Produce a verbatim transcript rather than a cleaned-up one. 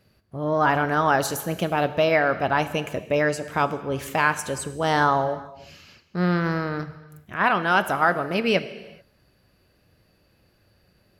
Oh, I don't know. I was just thinking about a bear, but I think that bears are probably fast as well. Hmm. I don't know. It's a hard one. Maybe a